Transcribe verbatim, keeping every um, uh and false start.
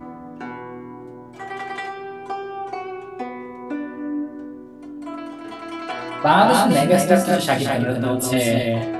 বাংলাদেশের মেগাস্টার শাকিব খানের কথা হচ্ছে